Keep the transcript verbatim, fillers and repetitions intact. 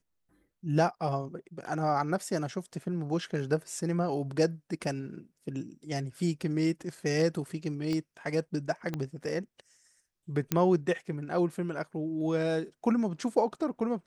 لا آه، انا عن نفسي انا شفت فيلم بوشكاش ده في السينما، وبجد كان في ال... يعني في كمية افيهات وفي كمية حاجات بتضحك بتتقال، بتموت ضحك من اول فيلم لاخره، وكل ما بتشوفه اكتر كل ما